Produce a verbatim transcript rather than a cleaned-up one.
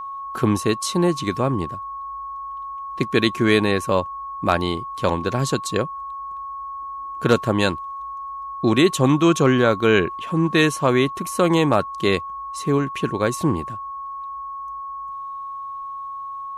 금세 친해지기도 합니다. 특별히 교회 내에서 많이 경험들 하셨지요? 그렇다면 우리의 전도 전략을 현대사회의 특성에 맞게 세울 필요가 있습니다.